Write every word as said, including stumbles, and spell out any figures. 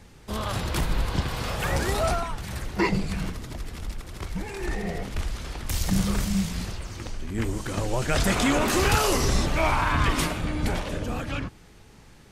優が我が敵を食らう。